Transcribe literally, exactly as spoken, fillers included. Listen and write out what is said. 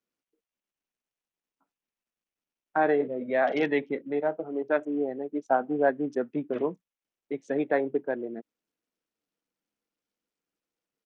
अरे भैया ये देखिए, मेरा तो हमेशा से ये है ना कि शादी वादी जब भी करो एक सही टाइम पे कर लेना।